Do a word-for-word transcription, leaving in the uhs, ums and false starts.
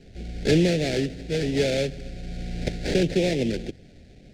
In my life, the uh, central element